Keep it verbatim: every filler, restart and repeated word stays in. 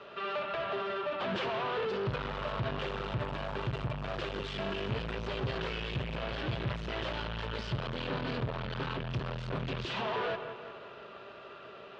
It's hard.